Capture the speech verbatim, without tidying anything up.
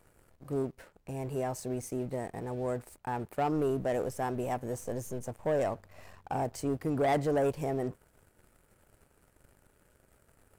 group, and he also received a, an award f um, from me, but it was on behalf of the citizens of Holyoke, uh, to congratulate him and